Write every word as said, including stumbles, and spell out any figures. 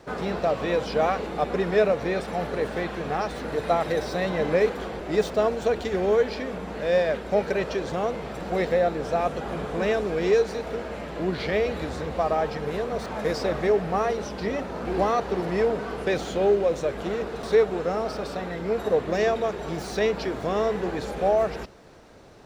Quinta vez já, a primeira vez com o prefeito Inácio, que está recém-eleito, e estamos aqui hoje é, concretizando, foi realizado com pleno êxito, o Gengues em Pará de Minas recebeu mais de quatro mil pessoas aqui, segurança sem nenhum problema, incentivando o esporte.